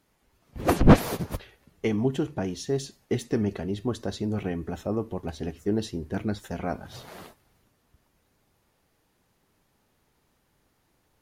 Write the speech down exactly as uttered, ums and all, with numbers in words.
En muchos países, este mecanismo está siendo reemplazado por las elecciones internas cerradas.